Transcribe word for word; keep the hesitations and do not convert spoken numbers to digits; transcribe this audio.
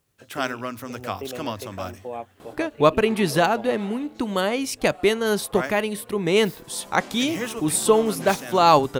trying to run from the cops. Come on, somebody. O aprendizado é muito mais que apenas tocar instrumentos. Aqui, os sons da flauta,